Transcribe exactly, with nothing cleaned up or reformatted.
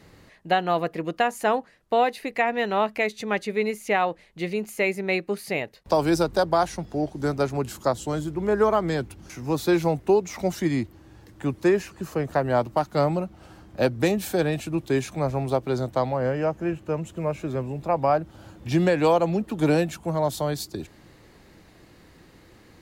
Da nova tributação, pode ficar menor que a estimativa inicial, de vinte e seis vírgula cinco por cento. Talvez até baixe um pouco dentro das modificações e do melhoramento. Vocês vão todos conferir que o texto que foi encaminhado para a Câmara é bem diferente do texto que nós vamos apresentar amanhã e acreditamos que nós fizemos um trabalho de melhora muito grande com relação a esse texto.